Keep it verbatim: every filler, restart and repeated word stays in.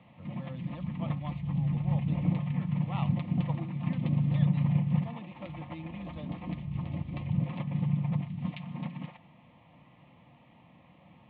Whereas everybody wants to rule the world, they do appear to go out, but when you hear them clearly, it's only because they're being used as